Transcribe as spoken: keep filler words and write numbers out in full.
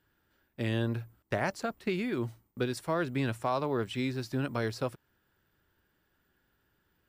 And that's up to you. But as far as being a follower of Jesus, doing it by yourself,